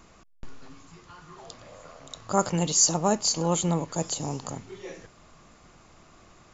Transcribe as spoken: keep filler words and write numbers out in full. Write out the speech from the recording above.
как нарисовать сложного котенка